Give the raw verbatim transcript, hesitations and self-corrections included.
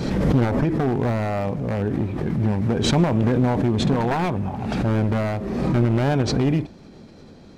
You know, people, uh, are, you know, some of them didn't know if he was still alive or not. And, uh, and the man is eighty.